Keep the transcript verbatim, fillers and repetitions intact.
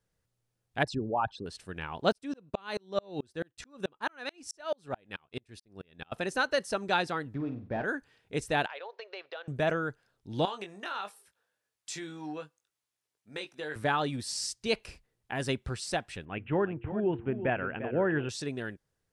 That's your watch list for now. Let's do the buy lows. There are two of them. I don't have any sells right now, interestingly enough. And it's not that some guys aren't doing better. It's that I don't think they've done better long enough to make their value stick as a perception. Like Jordan Poole's been better, and the Warriors are sitting there and